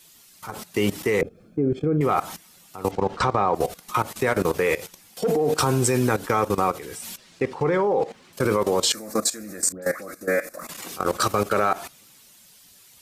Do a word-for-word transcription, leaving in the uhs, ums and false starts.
貼っていて、で後ろにはあのこのカバーも貼ってあるので、ほぼ完全なガードなわけです。で、これを例えばこう仕事中にですね、こうやってあのカバンから